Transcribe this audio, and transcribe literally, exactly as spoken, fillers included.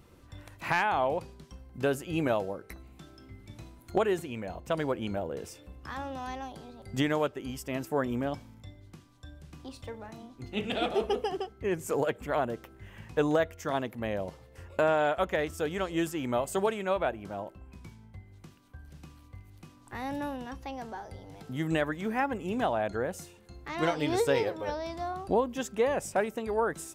How does email work? What is email? Tell me what email is. I don't know, I don't use it. Do you know what the E stands for in email? Easter Bunny. No. It's electronic. Electronic mail. Uh, okay, so you don't use email. So what do you know about email? I don't know nothing about email. You've never, you have an email address. I don't we don't need use to say it, it but. Really though. Well, just guess. How do you think it works?